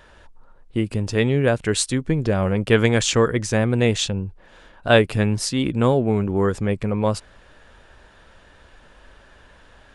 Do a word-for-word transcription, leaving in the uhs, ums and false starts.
He continued after stooping down and giving a short examination. I can see no wound worth making a muss.